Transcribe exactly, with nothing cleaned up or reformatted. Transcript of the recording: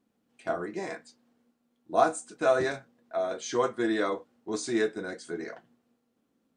Carrie Gans. Lots to tell you. Uh, short video. We'll see you at the next video.